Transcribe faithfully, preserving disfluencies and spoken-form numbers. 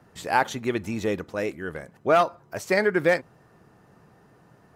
Just actually give a D J to play at your event. Well, a standard event